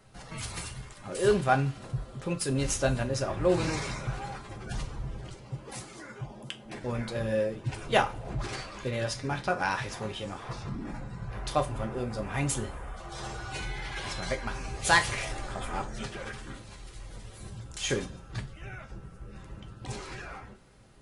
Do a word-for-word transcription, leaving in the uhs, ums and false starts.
Aber irgendwann funktioniert es dann, dann ist er auch low genug. Und äh, ja, wenn ihr das gemacht habt... Ach, jetzt wurde ich hier noch getroffen von irgendeinem so Heinzel. Erstmal wegmachen. Zack, Kopf ab. Schön.